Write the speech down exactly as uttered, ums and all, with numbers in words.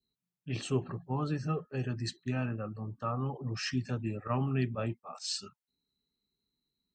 Il suo proposito era di spiare da lontano l'uscita di Romney By Pass.